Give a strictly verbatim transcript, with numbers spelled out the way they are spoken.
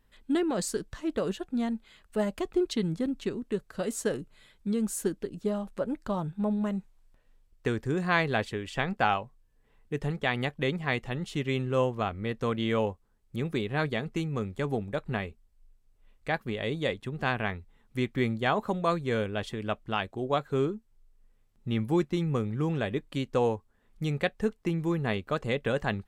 nơi mọi sự thay đổi rất nhanh và các tiến trình dân chủ được khởi sự, nhưng sự tự do vẫn còn mong manh. Từ thứ hai là sự sáng tạo. Đức Thánh Cha nhắc đến hai thánh Cyrilo và Metodio, những vị rao giảng tin mừng cho vùng đất này. Các vị ấy dạy chúng ta rằng việc truyền giáo không bao giờ là sự lặp lại của quá khứ. Niềm vui tin mừng luôn là Đức Kitô, nhưng cách thức tin vui này có thể trở thành